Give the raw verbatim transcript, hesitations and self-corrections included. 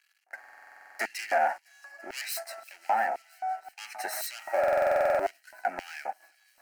To deer, west a mile, to sea a mile.